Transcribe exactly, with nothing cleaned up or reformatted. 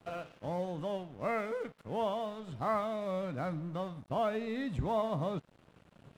All the work was hard and the voyage was